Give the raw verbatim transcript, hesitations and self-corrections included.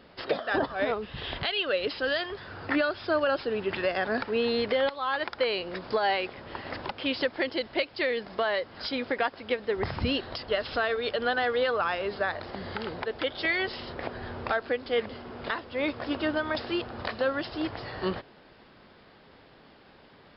Skip that part. Anyway, so then we also, what else did we do today, Anna? We did a lot of things, like Keisha printed pictures, but she forgot to give the receipt. Yes, so I re and then I realized that mm-hmm. the pictures are printed after you give them receipt, the receipt. Mm.